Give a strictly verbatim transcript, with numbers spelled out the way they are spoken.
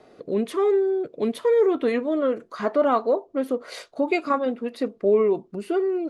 온천, 온천으로도 일본을 가더라고. 그래서 거기 가면 도대체 뭘, 무슨